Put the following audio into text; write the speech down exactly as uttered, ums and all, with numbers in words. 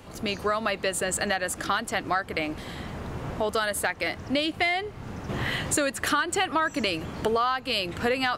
helped me grow my business, and that is content marketing. Hold on a second. Nathan? So it's content marketing, blogging, putting out